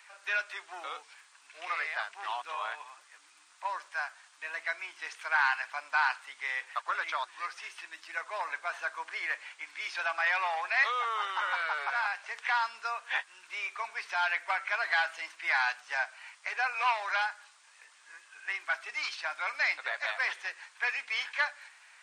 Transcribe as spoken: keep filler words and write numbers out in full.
della tivù, uh, uno dei tanti, appunto, noto, eh. porta delle camicie strane, fantastiche, ma quelle grossissime giracolle, quasi a coprire il viso da maialone, uh. sta cercando di conquistare qualche ragazza in spiaggia. Ed allora le infastidisce naturalmente, beh, beh. e queste per ripicca